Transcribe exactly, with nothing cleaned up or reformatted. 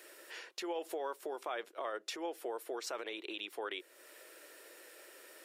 two oh four, four five or two oh four, four seven eight, eight oh four oh.